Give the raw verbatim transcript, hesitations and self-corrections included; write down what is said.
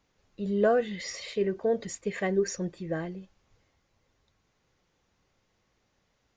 Il loge chez le comte Stefano Santivale.